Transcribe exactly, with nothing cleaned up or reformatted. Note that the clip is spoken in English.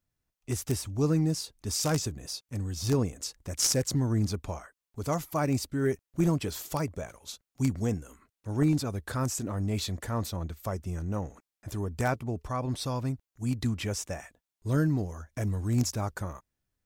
It's this willingness, decisiveness, and resilience that sets Marines apart. With our fighting spirit, we don't just fight battles, we win them. Marines are the constant our nation counts on to fight the unknown. And through adaptable problem solving, we do just that. Learn more at marines dot com.